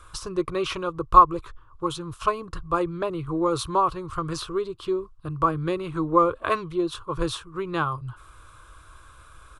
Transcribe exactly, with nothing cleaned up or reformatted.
The indignation of the public was inflamed by many who were smarting from his ridicule and by many who were envious of his renown.